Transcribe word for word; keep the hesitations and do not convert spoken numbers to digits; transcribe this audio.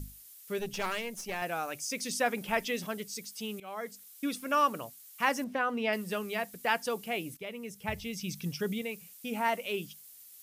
for the Giants. He had uh, like six or seven catches, one hundred sixteen yards. He was phenomenal. Hasn't found the end zone yet, but that's okay. He's getting his catches. He's contributing. He had a